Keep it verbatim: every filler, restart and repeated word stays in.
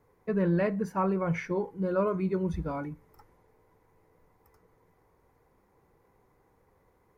E dell'Ed Sullivan Show nei loro video musicali.